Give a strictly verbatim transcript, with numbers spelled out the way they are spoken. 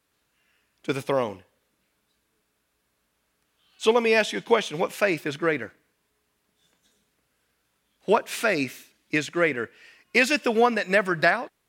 to the throne. So let me ask you a question. What faith is greater? What faith is greater? Is it the one that never doubts?